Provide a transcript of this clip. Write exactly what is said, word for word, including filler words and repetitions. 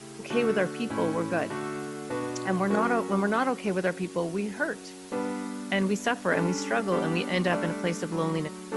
okay with our people, we're good. And we're not, when we're not okay with our people, we hurt and we suffer and we struggle and we end up in a place of loneliness.